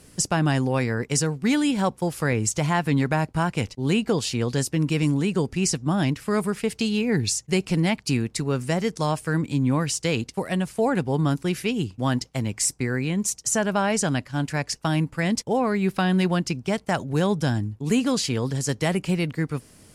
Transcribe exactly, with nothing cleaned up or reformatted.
by my lawyer is a really helpful phrase to have in your back pocket. Legal Shield has been giving legal peace of mind for over fifty years. They connect you to a vetted law firm in your state for an affordable monthly fee. Want an experienced set of eyes on a contract's fine print, or you finally want to get that will done? Legal Shield has a dedicated group of